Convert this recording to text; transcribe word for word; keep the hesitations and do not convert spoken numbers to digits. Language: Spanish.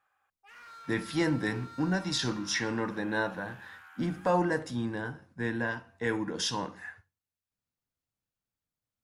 Defienden una disolución ordenada y paulatina de la eurozona.